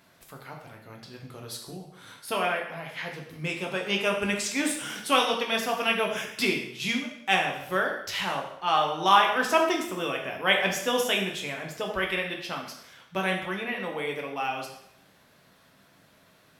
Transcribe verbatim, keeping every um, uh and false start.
forgot that I go, I didn't go to school. So I, I had to make up, make up an excuse. So I looked at myself and I go, did you ever tell a lie? Or something silly like that, right? I'm still saying the chant. I'm still breaking it into chunks. But I'm bringing it in a way that allows